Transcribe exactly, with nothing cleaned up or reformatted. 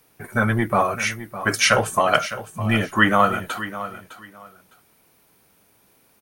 An enemy barge with shell fire near Green Island.